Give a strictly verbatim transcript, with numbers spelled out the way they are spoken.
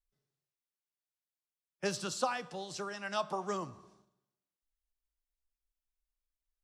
His disciples are in an upper room.